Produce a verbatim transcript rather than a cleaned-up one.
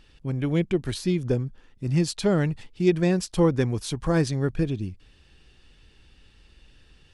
When De Winter perceived them, in his turn he advanced toward them with surprising rapidity.